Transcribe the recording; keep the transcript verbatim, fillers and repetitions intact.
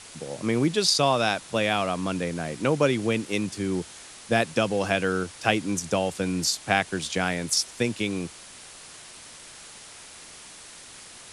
I mean, we just saw that play out on Monday night. Nobody went into that doubleheader, Titans, Dolphins, Packers, Giants, thinking